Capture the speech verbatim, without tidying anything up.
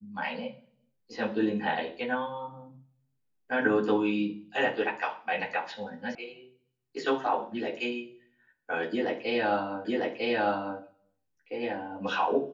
mạng ấy. Xong tôi liên hệ cái nó nó đưa tôi, ấy là tôi đặt cọc, bạn đặt cọc xong rồi nó cái cái số phòng với lại cái, rồi với lại cái ờ, với lại cái ờ, cái ờ, mật khẩu.